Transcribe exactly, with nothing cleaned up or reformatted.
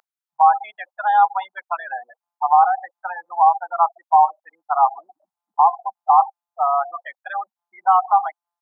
बाकी ट्रैक्टर है आप वहीं पे खड़े रह गए। हमारा ट्रैक्टर है जो वहाँ पे अगर आपकी पावर स्टीयरिंग खराब हुई, आपको साथ जो ट्रैक्टर है वो सीधा आपका